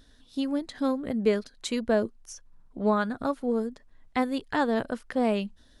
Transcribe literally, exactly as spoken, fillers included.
He went home and built two boats, one of wood and the other of clay.